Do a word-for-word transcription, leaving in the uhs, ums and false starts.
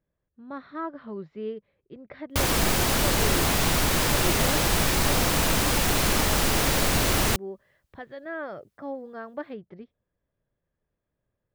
ꯃꯍꯥꯛ ꯍꯧꯖꯤꯛ ꯏꯟꯈꯠꯂꯛꯂꯤ ꯑꯃꯁꯨꯡ ꯐꯖꯅ ꯀꯧ ꯉꯥꯡꯕ ꯍꯩꯇ꯭ꯔꯤ꯫